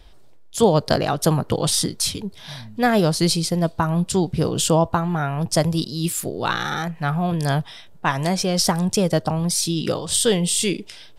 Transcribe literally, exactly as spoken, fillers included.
做得了这么多事情、嗯、那有实习生的帮助，比如说帮忙整理衣服啊，然后呢把那些商界的东西有顺序